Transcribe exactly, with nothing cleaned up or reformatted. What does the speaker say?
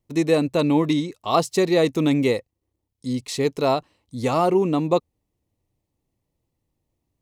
ಬೆಳ್ದಿದೆ ಅಂತ ನೋಡಿ ಆಶ್ಚರ್ಯ ಆಯ್ತು ನಂಗೆ. ಈ ಕ್ಷೇತ್ರ ಯಾರೂ ನಂಬಕ್